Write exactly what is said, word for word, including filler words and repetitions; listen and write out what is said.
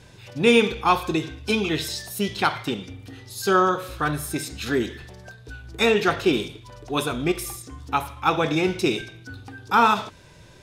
Named after the English sea captain Sir Francis Drake, El Drake was a mix of aguardiente, a